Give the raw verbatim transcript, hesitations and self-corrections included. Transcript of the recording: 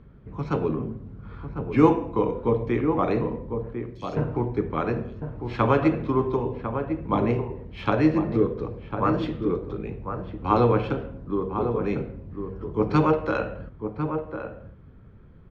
কথা বলুন, যোগ করতে পারেন, করতে পারেন করতে পারেন সামাজিক দূরত্ব, সামাজিক মানে শারীরিক দূরত্ব, মানসিক দূরত্ব নেই, মানসিক ভালোবাসার ভালোবাসা নেই, কথাবার্তা কথাবার্তা